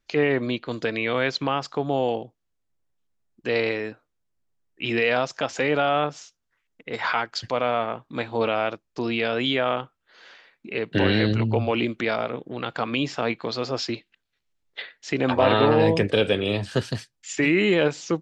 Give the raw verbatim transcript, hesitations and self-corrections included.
que mi contenido es más como de ideas caseras, eh, hacks para mejorar tu día a día, eh, por ejemplo, Mm. cómo limpiar una camisa y cosas así. Sin Ah, qué embargo, entretenido. sí, es, su-